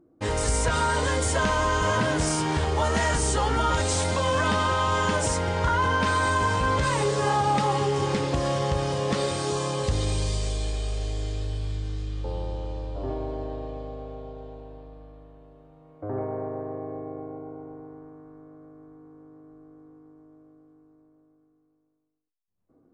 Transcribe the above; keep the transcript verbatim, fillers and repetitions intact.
Silence us, well there's so much for us. I know.